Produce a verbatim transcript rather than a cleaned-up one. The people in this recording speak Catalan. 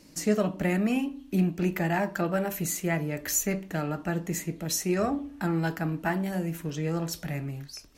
L'acceptació del premi implicarà que el beneficiari accepta la participació en la campanya de difusió dels premis.